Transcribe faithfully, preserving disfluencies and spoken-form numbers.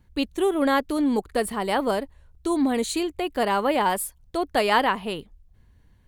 पितृऋणातून मुक्त झाल्यावर तू म्हणशील ते करावयास तो तयार आहे.